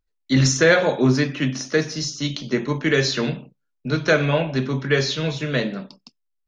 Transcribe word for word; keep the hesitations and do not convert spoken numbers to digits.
Il sert aux études statistiques des populations, notamment des populations humaines.